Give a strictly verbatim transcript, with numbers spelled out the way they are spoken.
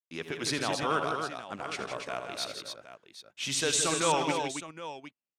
If it was in Alberta, I'm not sure about that, Lisa. She says, so no, we,